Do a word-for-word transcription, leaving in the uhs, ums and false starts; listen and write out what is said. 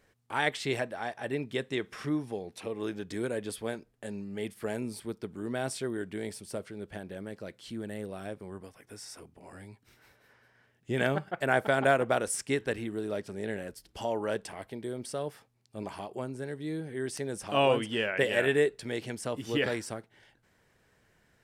I actually had, I, I didn't get the approval totally to do it. I just went and made friends with the brewmaster. We were doing some stuff during the pandemic, like Q and A live. And we were both like, this is so boring, you know? And I found out about a skit that he really liked on the internet. It's Paul Rudd talking to himself on the Hot Ones interview. Have you ever seen his Hot oh, Ones? Oh yeah. They yeah. edit it to make himself look yeah. like he's talking.